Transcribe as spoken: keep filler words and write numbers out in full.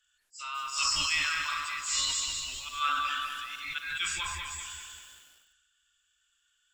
Ça, ça pourrait impacter son, son moral deux fois plus.